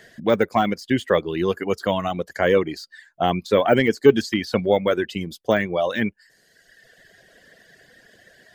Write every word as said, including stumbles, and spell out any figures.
weather climates do struggle. You look at what's going on with the Coyotes. Um, so I think it's good to see some warm weather teams playing well. And